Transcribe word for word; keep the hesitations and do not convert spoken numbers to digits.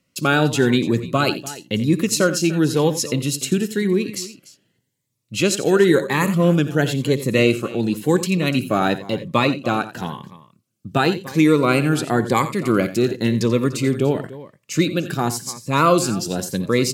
Smile Journey with Byte, and you could start seeing results in just two to three weeks. Just order your at-home impression kit today for only fourteen ninety-five at byte dot com. Byte clear liners are doctor-directed and delivered to your door. Treatment costs thousands less than braces.